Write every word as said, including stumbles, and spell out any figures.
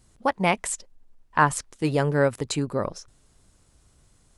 "What next?" asked the younger of the two girls.